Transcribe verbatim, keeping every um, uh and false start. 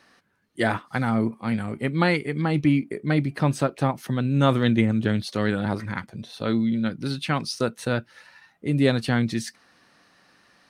Yeah, I know, I know. It may, it may be, it may be concept art from another Indiana Jones story that hasn't happened. So you know, there's a chance that uh, Indiana Jones is